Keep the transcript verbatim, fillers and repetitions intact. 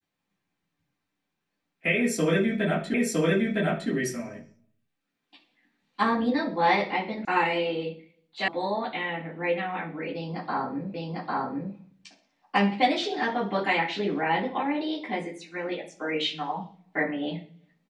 Hey, so what have you been up to? Hey, so what have you been up to recently? Um, you know what? I've been I jumble and right now I'm reading um I'm finishing up a book I actually read already because it's really inspirational for me.